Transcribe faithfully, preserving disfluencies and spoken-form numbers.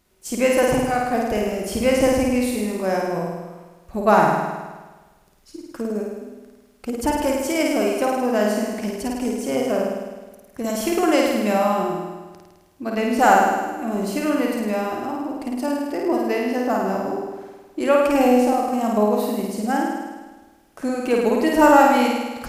집에서 생각할 때는 집에서 생길 수 있는 거야. 뭐 보관 그 괜찮겠지 해서 이 정도 다시는 괜찮겠지 해서 그냥 실온에 두면 뭐 냄새 안, 실온에 두면 어, 뭐 괜찮은데 뭐 냄새도 안 나고 이렇게 해서 그냥 먹을 수는 있지만 그게 모든 사람이